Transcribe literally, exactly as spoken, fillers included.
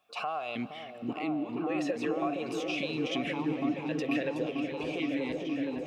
time, in what ways has your audience changed, and how do you want that to kind of like pivot